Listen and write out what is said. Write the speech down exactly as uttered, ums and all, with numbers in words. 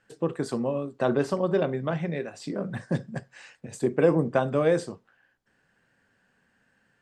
porque somos, tal vez somos de la misma generación. Me estoy preguntando eso.